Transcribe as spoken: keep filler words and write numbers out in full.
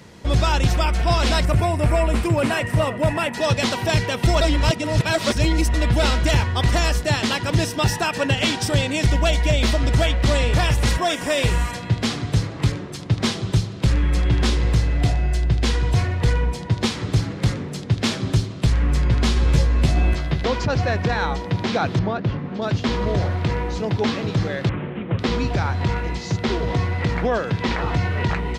My body's rock hard like a boulder rolling through a nightclub. One might bug at the fact that four you might get on everything in the ground down. I'm past that, like I missed my stop on the A train. Here's the weight gain from the great brain, past the spray paint. Don't touch that dial. We got much, much more. So don't go anywhere. We got in store. Word.